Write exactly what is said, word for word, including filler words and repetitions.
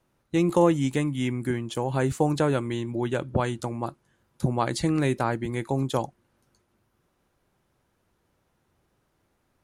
應該已經厭倦咗喺方舟入面每日餵動物同埋清理大便嘅工作